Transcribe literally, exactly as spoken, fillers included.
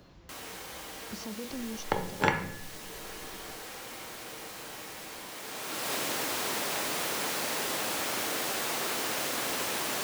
Посоветуй мне что-то.